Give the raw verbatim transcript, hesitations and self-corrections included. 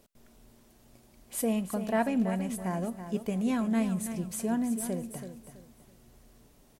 Se encontraba en buen estado y tenía una inscripción en celta.